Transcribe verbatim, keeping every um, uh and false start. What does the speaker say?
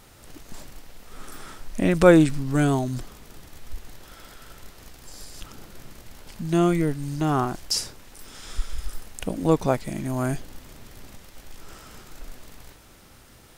Anybody's realm. No, you're not. Don't look like it anyway.